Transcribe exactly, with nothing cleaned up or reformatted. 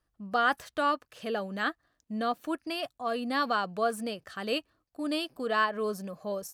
Bathtub खेलौना, नफुट्ने ऐना वा बज्ने खाले कुनै कुरा रोज्नुहोस्।